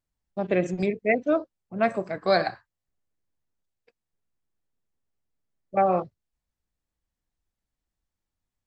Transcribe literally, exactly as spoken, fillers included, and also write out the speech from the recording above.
Con tres mil pesos, una Coca-Cola. Wow.